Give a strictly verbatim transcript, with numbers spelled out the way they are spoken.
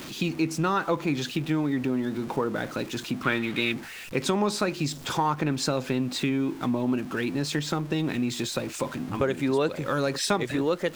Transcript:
he it's not, okay, just keep doing what you're doing. You're a good quarterback. Like, just keep playing your game. It's almost like he's talking himself into a moment of greatness or something, and he's just like, fucking, I'm But if you look, play. or like something. If you look at